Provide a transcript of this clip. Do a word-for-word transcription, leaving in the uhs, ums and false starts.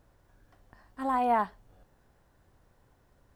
อะไรอ่ะ